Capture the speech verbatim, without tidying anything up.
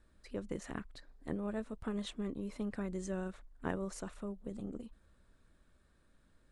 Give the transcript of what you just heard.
of this act, and whatever punishment you think I deserve, I will suffer willingly.